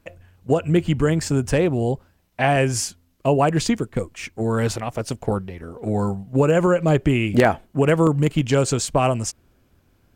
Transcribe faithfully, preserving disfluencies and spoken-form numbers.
what Mickey brings to the table as a wide receiver coach or as an offensive coordinator or whatever it might be. Yeah. Whatever Mickey Joseph's spot on the